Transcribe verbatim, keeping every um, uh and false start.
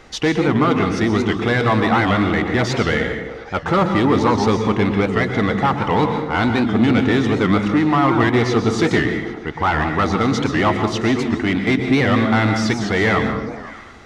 State of emergency was declared on the island late yesterday. A curfew was also put into effect in the capital and in communities within the three-mile radius of the city, requiring residents to be off the streets between eight p m and six a m